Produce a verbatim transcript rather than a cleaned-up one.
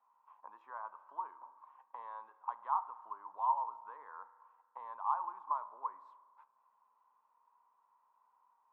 And this year I had the flu. And I got the flu while I was there, and I lose my voice